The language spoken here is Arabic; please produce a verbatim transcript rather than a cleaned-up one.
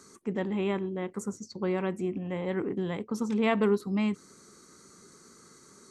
كده، اللي هي القصص الصغيرة دي، ال- القصص اللي هي بالرسومات.